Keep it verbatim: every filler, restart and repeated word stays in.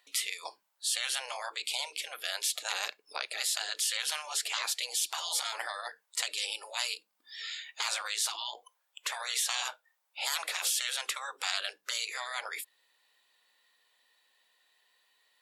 Two, Susan Knorr became convinced that, like I said, Susan was casting spells on her to gain weight. As a result, Teresa handcuffed Susan to her bed and beat her and refused.